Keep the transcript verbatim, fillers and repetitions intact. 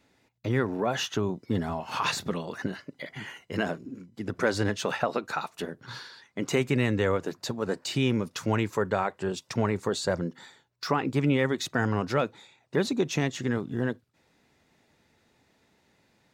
and you're rushed to, you know, a hospital in a, in a the presidential helicopter, and taken in there with a with a team of twenty-four doctors, twenty-four seven, trying giving you every experimental drug. There's a good chance you're gonna you're gonna